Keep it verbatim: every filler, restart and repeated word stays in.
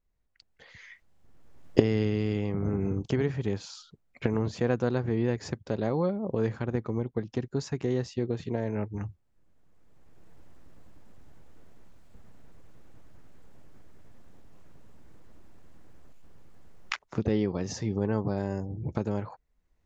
Em, ¿qué prefieres? ¿Renunciar a todas las bebidas excepto al agua o dejar de comer cualquier cosa que haya sido cocinada en horno? Puta, yo igual soy bueno para tomar jugo.